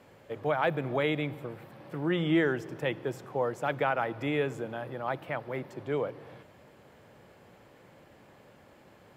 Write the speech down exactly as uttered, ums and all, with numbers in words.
Hey, boy, I've been waiting for three years to take this course. I've got ideas, and I, you know, I can't wait to do it.